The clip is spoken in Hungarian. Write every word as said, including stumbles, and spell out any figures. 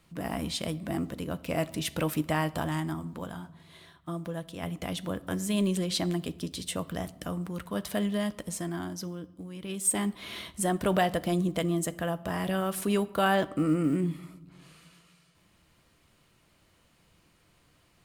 be, és egyben pedig a kert is profitál talán abból a, abból a kiállításból. Az én ízlésemnek egy kicsit sok lett a burkolt felület ezen az új, új részen. Ezen próbáltak enyhíteni ezekkel a párafújókkal. Mm.